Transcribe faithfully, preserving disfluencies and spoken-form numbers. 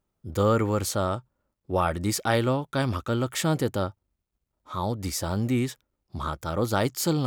दर वर्सा वाडदीस आयलो काय म्हाका लक्षांत येता, हांव दिसान दीस म्हातारो जायत चल्लां.